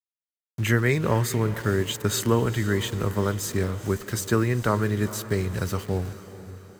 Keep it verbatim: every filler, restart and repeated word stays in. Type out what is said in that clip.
Germain also encouraged the slow integration of Valencia with Castilian-dominated Spain as a whole.